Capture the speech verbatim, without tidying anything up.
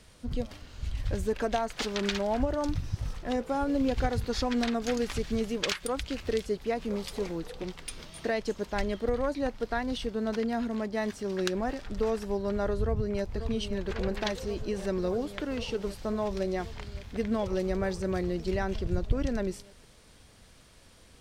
З кадастровим номером певним, яка розташована на вулиці Князів Острозьких, тридцять п'ять у місті Луцьку. Третє питання. Про розгляд питання щодо надання громадянці Лимар дозволу на розроблення технічної документації із землеустрою щодо встановлення відновлення меж земельної ділянки в натурі на місці